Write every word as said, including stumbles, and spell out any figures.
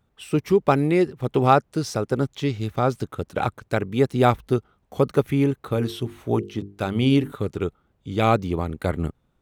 سُہ چھُ پننہِ فتوحات تہٕ سلطنت چہِ حفاظتہٕ خٲطرٕ اکھ تربیت یافتہٕ، خۅد کفیل خالصہ فوج چہِ تعمیٖر خٲطرٕ یاد یِوان کرنہٕ۔